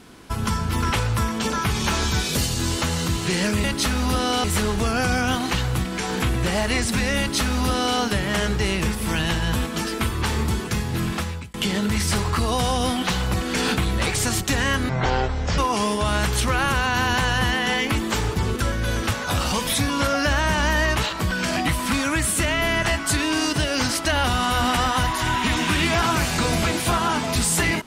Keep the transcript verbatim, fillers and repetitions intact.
Virtual is a world that is virtual and different. It can be so cold, makes us stand for what's right. I hope you're alive if we reset it to the start. Here we are going far to save